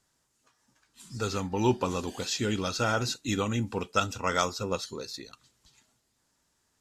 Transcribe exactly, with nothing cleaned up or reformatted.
Desenvolupa l'educació i les arts i dóna importants regals a l'Església.